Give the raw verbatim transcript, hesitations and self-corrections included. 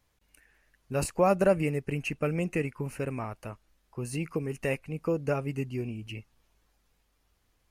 La squadra viene principalmente riconfermata, così come il tecnico Davide Dionigi.